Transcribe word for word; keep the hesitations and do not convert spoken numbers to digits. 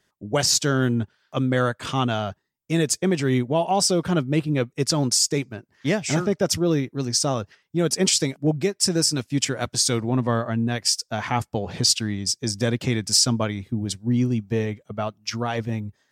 Western Americana in its imagery, while also kind of making a, its own statement. Yeah, sure. And I think that's really, really solid. You know, it's interesting. We'll get to this in a future episode. One of our, our next uh, Half Bowl histories is dedicated to somebody who was really big about driving